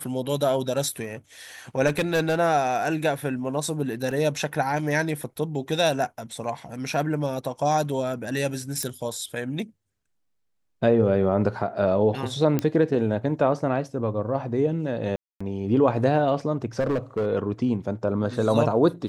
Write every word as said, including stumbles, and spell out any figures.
في الموضوع ده او درسته يعني. ولكن ان انا الجا في المناصب الاداريه بشكل عام يعني في الطب وكده، لا بصراحه مش قبل ما اتقاعد وابقى ليا بزنسي الخاص، فاهمني؟ ايوه ايوه عندك حق، اه. وخصوصا فكره انك انت اصلا عايز تبقى جراح دي، يعني دي لوحدها اصلا تكسر لك الروتين. فانت لما لو ما بالظبط. اتعودتش